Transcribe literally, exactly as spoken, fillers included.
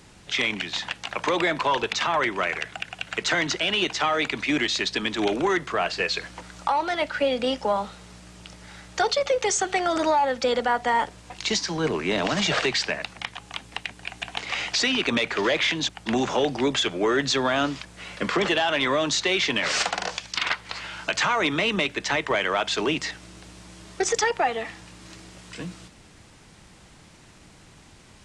Changes. A program called Atari Writer. It turns any Atari computer system into a word processor. All men are created equal. Don't you think there's something a little out of date about that? Just a little, yeah. Why don't you fix that? See, you can make corrections, move whole groups of words around, and print it out on your own stationery. Atari may make the typewriter obsolete. What's a typewriter? See?